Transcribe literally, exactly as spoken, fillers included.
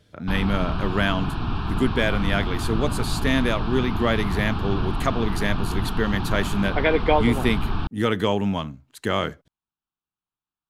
NEMA around the good, bad and the ugly. So what's a standout, really great example, or a couple of examples of experimentation that I got a golden you one. think you got a golden one? Let's go.